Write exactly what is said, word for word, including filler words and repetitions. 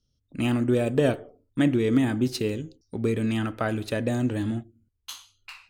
Nino dwe adek me dwe me abicel obedo nino pa lucaden remo.